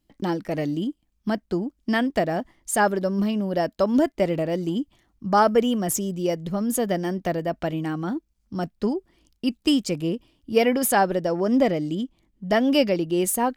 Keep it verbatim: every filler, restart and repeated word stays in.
ನಾಲ್ಕರಲ್ಲಿ ಮತ್ತು ನಂತರ ಸಾವಿರದ ಒಂಬೈನೂರ ತೊಂಬತ್ತೆರಡರಲ್ಲಿ ಬಾಬರಿ ಮಸೀದಿಯ ಧ್ವಂಸದ ನಂತರದ ಪರಿಣಾಮ ಮತ್ತು ಇತ್ತೀಚೆಗೆ ಎರಡು ಸಾವಿರದ ಒಂದರಲ್ಲಿ ದಂಗೆಗಳಿಗೆ ಸಾಕ್ಷಿಯಾದ